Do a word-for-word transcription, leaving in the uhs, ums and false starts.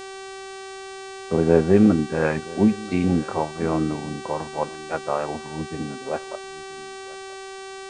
Doedd e ddim yn deg wyt ti'n cofio nhw'n gorfod gadael flwyddyn yn diwethaf.